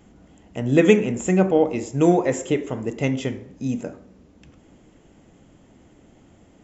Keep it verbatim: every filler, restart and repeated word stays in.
And living in Singapore is no escape from the tension either.